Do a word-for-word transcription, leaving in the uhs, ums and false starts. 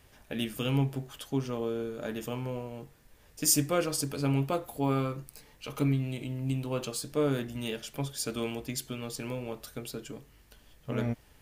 Elle est vraiment beaucoup trop, genre, euh, elle est vraiment. Tu sais, c'est pas, genre, c'est pas, ça monte pas, quoi, genre, comme une, une ligne droite, genre, c'est pas euh, linéaire. Je pense que ça doit monter exponentiellement ou un truc comme ça, tu vois. Genre, la, Mm.